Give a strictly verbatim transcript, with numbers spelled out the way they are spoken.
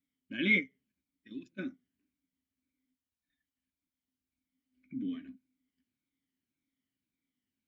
Dale, ¿te gusta? Bueno.